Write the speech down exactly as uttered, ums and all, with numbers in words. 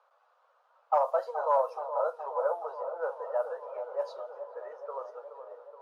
A la pàgina de la jornada trobareu l'agenda detallada i enllaços diferents de l'esdeveniment.